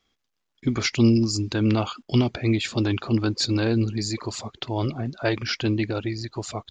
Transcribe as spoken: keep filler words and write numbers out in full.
Überstunden sind demnach unabhängig von den konventionellen Risikofaktoren ein eigenständiger Risikofaktor.